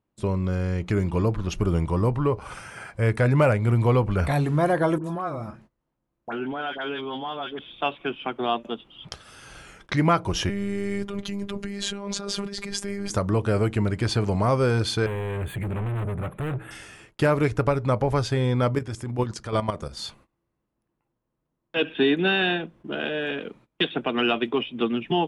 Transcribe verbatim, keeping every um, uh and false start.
Στον ε, κύριο Νικολόπουλο, τον Σπύρο τον Νικολόπουλο. Ε, καλημέρα κύριο Νικολόπουλε. Καλημέρα, καλή εβδομάδα. Καλημέρα, καλή εβδομάδα και σε εσάς και στους ακροατές. Κλιμάκωση των κινητοποιήσεων σας βρίσκει στη... στα μπλόκα εδώ και μερικές εβδομάδες, ε, συγκεντρωμένα τα τρακτέρ, και αύριο έχετε πάρει την απόφαση να μπείτε στην πόλη της Καλαμάτας. Έτσι είναι, ε, και σε πανελλαδικό συντονισμό